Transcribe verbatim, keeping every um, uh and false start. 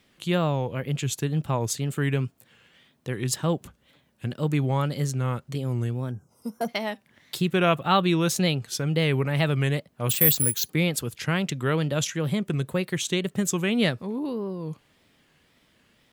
y'all are interested in policy and freedom, there is hope, and Obi-Wan is not the only one. Keep it up. I'll be listening. Someday, when I have a minute, I'll share some experience with trying to grow industrial hemp in the Quaker state of Pennsylvania. Ooh.